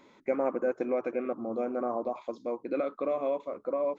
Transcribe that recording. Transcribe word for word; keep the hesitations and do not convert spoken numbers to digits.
الجامعة بدأت اللي هو أتجنب موضوع إن أنا أقعد أحفظ بقى وكده، لا القراءة وف... القراءة